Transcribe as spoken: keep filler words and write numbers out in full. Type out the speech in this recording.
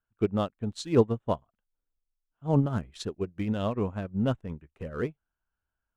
could not conceal the thought, how nice it would be now to have nothing to carry.